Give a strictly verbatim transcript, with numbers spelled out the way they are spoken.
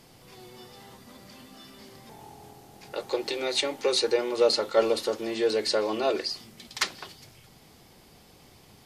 A continuación procedemos a sacar los tornillos hexagonales.